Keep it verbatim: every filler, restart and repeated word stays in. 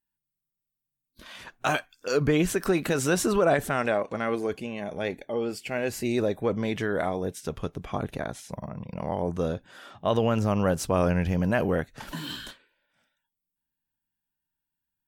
Uh, basically, because this is what I found out when I was looking at, like, I was trying to see, like, what major outlets to put the podcasts on, you know, all the all the ones on Red Spotlight Entertainment Network.